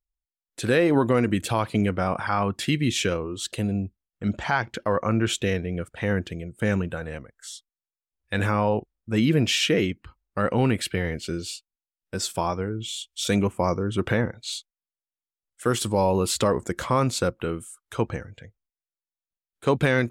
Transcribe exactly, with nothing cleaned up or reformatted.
Today, we're going to be talking about how T V shows can impact our understanding of parenting and family dynamics, and how they even shape our own experiences as fathers, single fathers, or parents. First of all, let's start with the concept of co-parenting. Co-parenting